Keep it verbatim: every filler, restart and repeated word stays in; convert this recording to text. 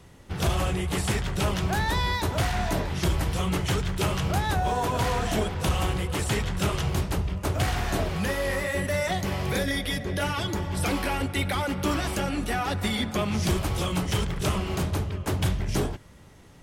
సిద్ధం యుద్ధం యుద్ధం ఓ యుద్ధానికి సిద్ధం నేడే వెలిగిద్దాం సంక్రాంతి కాంతుల సంధ్యా దీపం యుద్ధం యుద్ధం